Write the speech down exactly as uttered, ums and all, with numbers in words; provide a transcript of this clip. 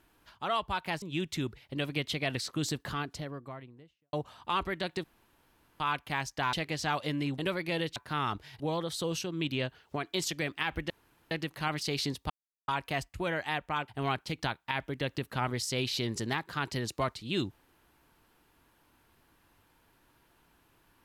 on all podcasts and YouTube. And don't forget to check out exclusive content regarding this show on Productive Podcast. Check us out in the and don't forget to dot com world of social media. We're on Instagram at Productive Conversations Podcast, Twitter at Prod, and we're on TikTok at Productive Conversations. And that content is brought to you